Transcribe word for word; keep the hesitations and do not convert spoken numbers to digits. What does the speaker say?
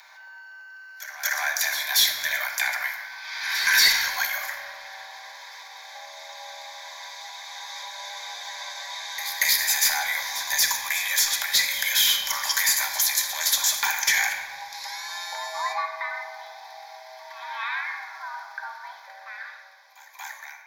Pero la determinación de levantarme ha sido mayor. Es necesario descubrir esos principios por los que estamos dispuestos a luchar. Valorar